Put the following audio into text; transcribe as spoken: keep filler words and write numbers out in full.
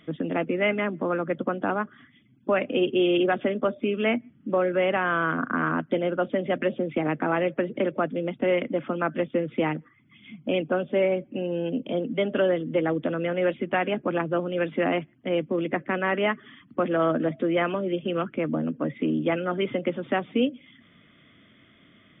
de la epidemia, un poco lo que tú contabas, pues y, y iba a ser imposible volver a, a tener docencia presencial, acabar el, el cuatrimestre de, de forma presencial. Entonces, en, dentro de, de la autonomía universitaria, pues las dos universidades eh, públicas canarias, pues lo, lo estudiamos y dijimos que, bueno, pues si ya nos dicen que eso sea así,